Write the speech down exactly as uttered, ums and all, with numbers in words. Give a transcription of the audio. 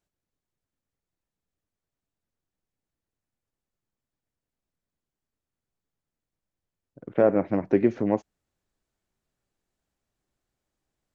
فعلا احنا محتاجين في مصر